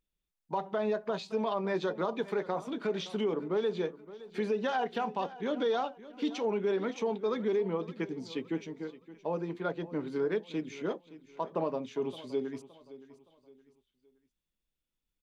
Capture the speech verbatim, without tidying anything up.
Bak ben yaklaştığımı anlayacak radyo frekansını karıştırıyorum. Böylece füze ya erken patlıyor veya hiç onu göremiyor. Çoğunlukla da göremiyor. Dikkatinizi çekiyor. Çünkü havada infilak etmiyor füzeler. Hep şey düşüyor. Patlamadan düşüyor Rus füzeleri.